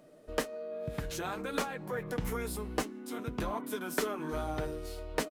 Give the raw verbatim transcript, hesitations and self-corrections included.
Shine the light, break the prism, turn the dark to the sunrise.